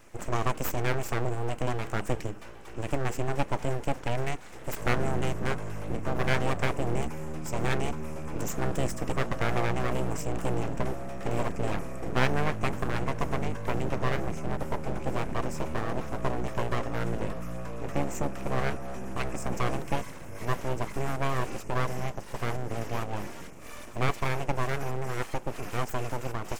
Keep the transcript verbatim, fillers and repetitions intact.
पिछवाड़ा की सेना में शामिल होने के लिए नाकाफी थी, लेकिन मशीनों के प्रति उनके प्रेम ने इस काम में उन्हें इतना निपुण बना दिया था कि उन्हें सेना ने दुश्मन की स्थिति का पता लगाने वाली मशीन के नियंत्रण के लिए रख लिया। बाद में वो टैंक कमांडर तो बने। ट्रेनिंग के दौरान मशीनों के प्रति उनकी जानकारी से प्रभावित होकर उन्हें कई बार इनाम मिले। लेकिन शूट के दौरान टैंक के संचालन के वक्त वे जख्मी हो गए और उसके बाद उन्हें अस्पताल में भेज दिया गया। इलाज कराने के दौरान उन्होंने वहाँ पर कुछ घायल सैनिकों की बातें